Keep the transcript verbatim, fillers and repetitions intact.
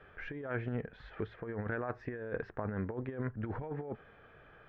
przyjaźń, swoją relację z Panem Bogiem duchowo.